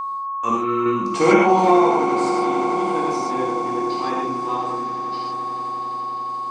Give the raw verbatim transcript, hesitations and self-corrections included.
Ähm, Turnover und